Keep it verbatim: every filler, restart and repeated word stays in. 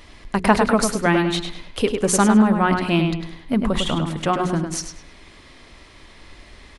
I cut across the range, kept the sun on my right hand, and pushed on for Jonathan's.